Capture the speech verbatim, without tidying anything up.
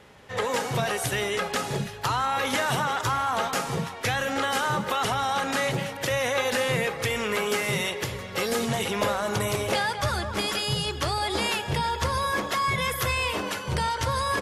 ऊपर से आ यहाँ आ करना बहाने, तेरे बिन ये दिल नहीं माने।